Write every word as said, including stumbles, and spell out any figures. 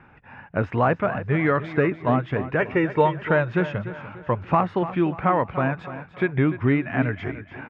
As LIPA and New York State launch a decades-long transition from fossil fuel power plants to new green energy,